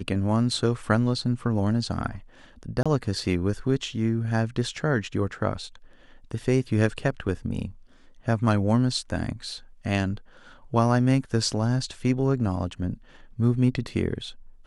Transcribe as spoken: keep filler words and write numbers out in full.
in one so friendless and forlorn as I, the delicacy with which you have discharged your trust, the faith you have kept with me, have my warmest thanks, and, while I make this last feeble acknowledgment, move me to tears,